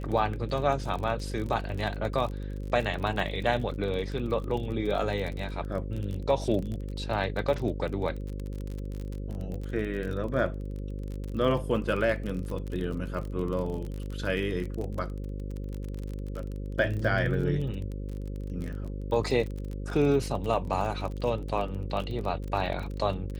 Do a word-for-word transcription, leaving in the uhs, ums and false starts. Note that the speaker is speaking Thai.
วันคุณต้องก็สามารถซื้อบัตรอันเนี้ยแล้วก็ไปไหนมาไหนได้หมดเลยขึ้นรถลงเรืออะไรอย่างเงี้ยครับครับอืมก็คุ้มใช่แล้วก็ถูกกว่าด้วยอ๋อโอเคแล้วแบบแล้วเราควรจะแลกเงินสดไปเยอะไหมครับหรือเราใช้ไอ้พวกบัตรแบบอืแตะจ่ายเลยม อย่างเงี้ยครับโอเค คือสำหรับบัสอะครับต้นตอนตอนที่บัสไปอะครับตอน